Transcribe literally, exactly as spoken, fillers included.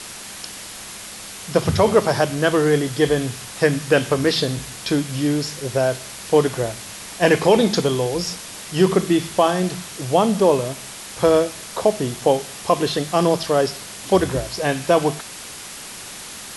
The photographer had never really given him them permission to use that photograph. And according to the laws, you could be fined one dollar per copy for publishing unauthorized photographs, and that would